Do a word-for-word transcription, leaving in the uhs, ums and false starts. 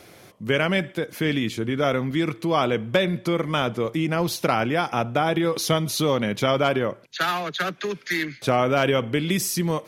Veramente felice di dare un virtuale bentornato in Australia a Dario Sansone. Ciao Dario. Ciao, ciao a tutti. Ciao Dario, bellissimo